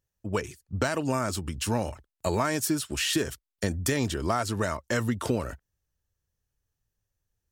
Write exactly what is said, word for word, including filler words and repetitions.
Wait, battle lines will be drawn, alliances will shift, and danger lies around every corner.